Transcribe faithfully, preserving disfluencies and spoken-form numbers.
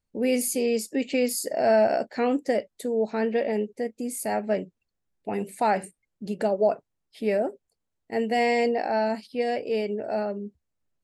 which is which is uh, counted two hundred thirty-seven point five gigawatt here. And then uh, here in um,